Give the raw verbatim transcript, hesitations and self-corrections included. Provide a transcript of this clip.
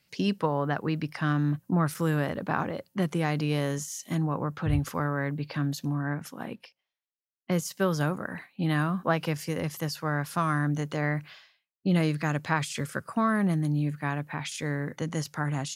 people that we become more fluid about it, that the ideas and what we're putting forward becomes more of like, it spills over, you know? Like if if this were a farm that they're, you know, you've got a pasture for corn and then you've got a pasture that this part has